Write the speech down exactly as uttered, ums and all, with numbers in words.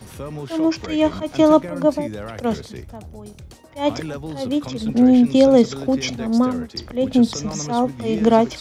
Потому что я хотела поговорить просто с тобой. Пять отправитель, не делай скучно, мама, сплетница, в зал поиграть.